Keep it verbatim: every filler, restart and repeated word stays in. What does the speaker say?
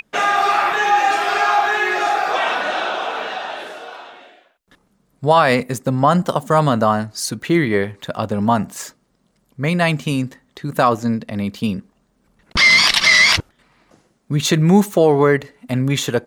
Why is the month of Ramadan superior to other months? May nineteenth, two thousand eighteen. We should move forward and we should